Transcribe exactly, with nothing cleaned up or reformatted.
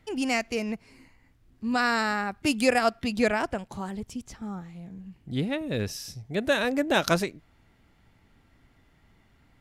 hindi natin ma-figure out, figure out ang quality time. Yes. Ganda, ang ganda. Kasi